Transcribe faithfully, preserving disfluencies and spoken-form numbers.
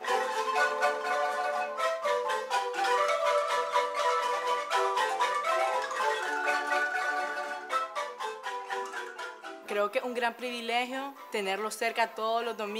Creo que es un gran privilegio tenerlos cerca todos los domingos.